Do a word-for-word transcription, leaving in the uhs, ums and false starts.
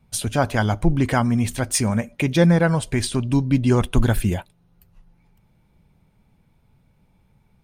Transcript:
associati alla pubblica amministrazione che generano spesso dubbi di ortografia.